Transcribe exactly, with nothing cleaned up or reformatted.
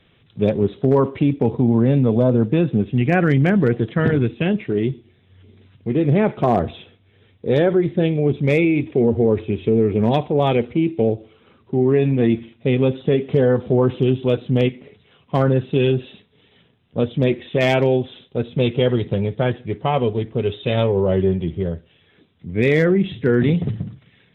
that was for people who were in the leather business. And you got to remember, at the turn of the century, we didn't have cars. Everything was made for horses, so there was an awful lot of people who were in the, hey, let's take care of horses, let's make harnesses, let's make saddles, let's make everything. In fact, you could probably put a saddle right into here. Very sturdy.